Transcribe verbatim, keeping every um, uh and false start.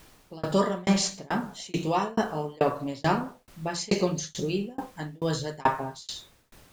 La torre mestra, situada al lloc més alt, va ser construïda en dues etapes.